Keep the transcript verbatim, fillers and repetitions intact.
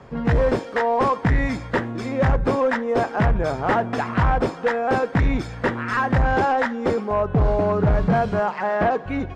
اسكتي يا دنيا انا هتحداكي على اي مدار انا معاكي.